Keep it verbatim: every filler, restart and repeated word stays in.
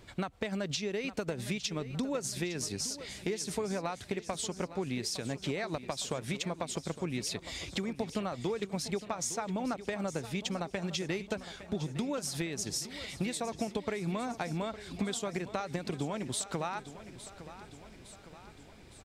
na perna direita da vítima duas vezes. Esse foi o relato que ele passou para a polícia, né? Que ela passou, a vítima passou para a polícia. Que o importunador ele conseguiu passar a mão na perna da vítima, na perna direita, por duas vezes. Nisso ela contou para a irmã, a irmã começou a gritar dentro do ônibus, claro.